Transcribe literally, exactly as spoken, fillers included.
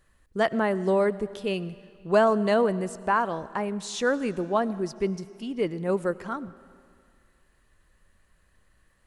Let my lord the king well know in this battle I am surely the one who has been defeated and overcome.